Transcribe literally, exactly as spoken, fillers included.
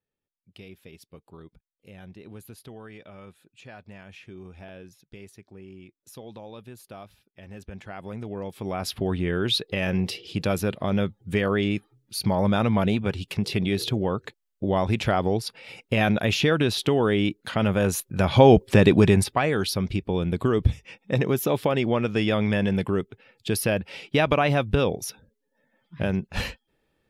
gay Facebook group. And it was the story of Chad Nash, who has basically sold all of his stuff and has been traveling the world for the last four years. And he does it on a very small amount of money, but he continues to work while he travels. And I shared his story kind of as the hope that it would inspire some people in the group. And it was so funny. One of the young men in the group just said, yeah, but I have bills. And